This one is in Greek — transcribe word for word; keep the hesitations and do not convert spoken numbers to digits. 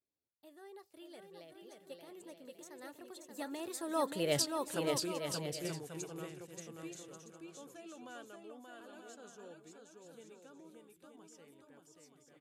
Εδώ ένα θρίλερ βλέπεις και κάνεις να κοιμηθείς σαν άνθρωπος για μέρες ολόκληρες. Τον θέλω μάνα μου, αλλά όχι σαν ζόμπι. Γενικά μου αυτό μας έλειπε από